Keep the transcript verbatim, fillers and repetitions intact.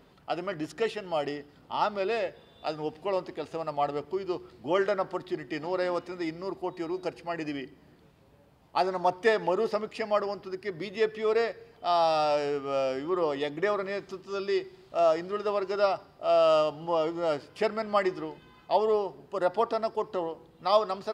ಅದ್ರ ಮೇಲೆ ಡಿಸ್ಕಷನ್ ಮಾಡಿ ಆಮೇಲೆ ಅದನ್ನು ಒಪ್ಕೊಳ್ಳುವಂಥ ಕೆಲಸವನ್ನು ಮಾಡಬೇಕು. ಇದು ಗೋಲ್ಡನ್ ಅಪರ್ಚುನಿಟಿ. ನೂರೈವತ್ತರಿಂದ ಇನ್ನೂರು ಕೋಟಿವರೆಗೂ ಖರ್ಚು ಮಾಡಿದ್ದೀವಿ. ಅದನ್ನು ಮತ್ತೆ ಮರು ಸಮೀಕ್ಷೆ ಮಾಡುವಂಥದ್ದಕ್ಕೆ ಬಿ ಜೆ ಪಿಯವರೇ ಇವರು ಹೆಗ್ಡೆಯವರ ನೇತೃತ್ವದಲ್ಲಿ ಹಿಂದುಳಿದ ವರ್ಗದ ಚೇರ್ಮನ್ ಮಾಡಿದರು. ಅವರು ರಿಪೋರ್ಟನ್ನು ಕೊಟ್ಟರು. ನಾವು ನಮ್ಮ